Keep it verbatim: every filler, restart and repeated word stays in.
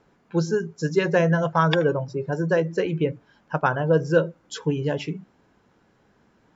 不是直接在那个发热的东西，它是在这一边，它把那个热吹下去。